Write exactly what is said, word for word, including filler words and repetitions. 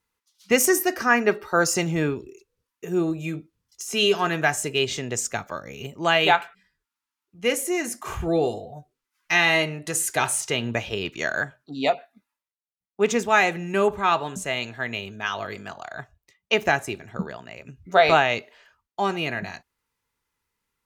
This is the kind of person who who you see on Investigation Discovery. Like, yeah. This is cruel and disgusting behavior. Yep. Which is why I have no problem saying her name, Mallory Miller, if that's even her real name. Right. But on the internet.